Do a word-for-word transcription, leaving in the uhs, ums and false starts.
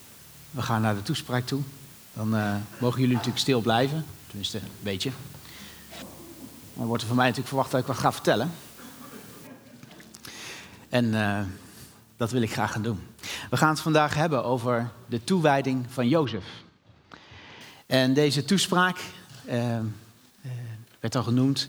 We gaan naar de toespraak toe. Dan uh, mogen jullie natuurlijk stil blijven. Tenminste, een beetje. Dan wordt er van mij natuurlijk verwacht dat ik wat ga vertellen. En uh, dat wil ik graag gaan doen. We gaan het vandaag hebben over de toewijding van Jozef. En deze toespraak uh, uh, werd al genoemd.